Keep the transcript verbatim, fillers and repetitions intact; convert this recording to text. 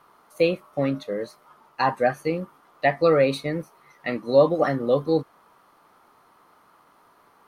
Safe pointers, addressing, declarations, and global and local